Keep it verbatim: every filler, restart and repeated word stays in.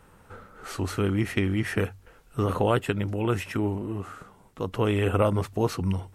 su sve više i više zahvaćeni bolešću, a to je radno sposobno